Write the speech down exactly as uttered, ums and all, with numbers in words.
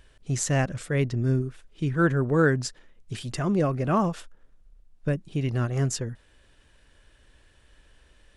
He sat afraid to move. He heard her words, "If you tell me, I'll get off." But he did not answer.